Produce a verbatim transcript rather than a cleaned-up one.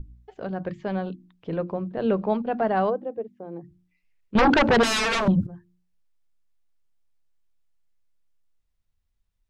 o la persona que lo compra, lo compra para otra persona, nunca para ella misma.